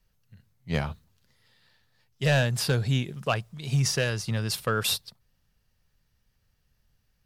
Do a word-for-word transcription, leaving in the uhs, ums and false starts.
Yeah. Yeah, and so he, like he says, you know, this first